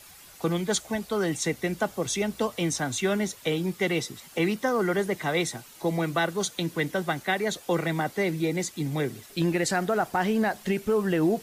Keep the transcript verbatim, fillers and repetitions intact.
con un descuento del setenta por ciento en sanciones e intereses. Evita dolores de cabeza, como embargos en cuentas bancarias o remate de bienes inmuebles, ingresando a la página doble u doble u doble u